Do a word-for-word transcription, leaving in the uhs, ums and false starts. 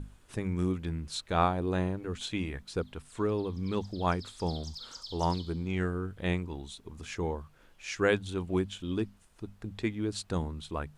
Nothing moved in sky, land, or sea except a frill of milk-white foam along the nearer angles of the shore, shreds of which licked the contiguous stones like